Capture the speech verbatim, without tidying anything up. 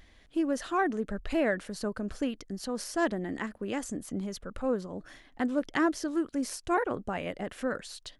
He was hardly prepared for so complete and so sudden an acquiescence in his proposal, and looked absolutely startled by it at first.